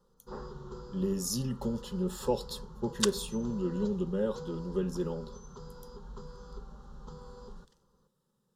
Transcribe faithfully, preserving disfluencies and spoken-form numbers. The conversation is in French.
Les îles comptent une forte population de lions de mer de Nouvelle-Zélande.